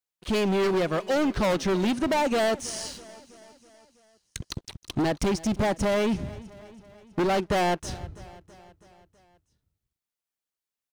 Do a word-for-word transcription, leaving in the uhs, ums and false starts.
came here, we have our own culture. Leave the baguettes. And that tasty pate, we like that.